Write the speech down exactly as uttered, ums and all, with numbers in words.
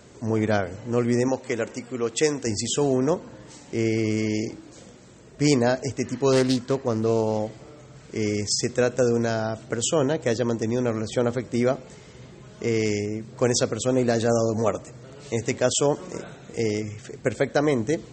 muy grave. No olvidemos que el artículo ochenta, inciso uno, eh, pena este tipo de delito cuando eh, se trata de una persona que haya mantenido una relación afectiva eh, con esa persona y le haya dado muerte. En este caso, eh, eh, perfectamente,